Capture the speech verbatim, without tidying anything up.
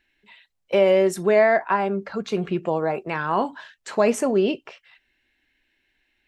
is where I'm coaching people right now twice a week.